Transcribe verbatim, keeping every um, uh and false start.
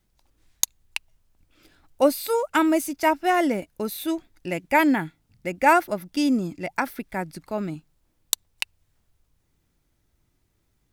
Osu amesitsapƒea le Osu le Ghana le Gulf of Guinea le Afrika dukɔ me.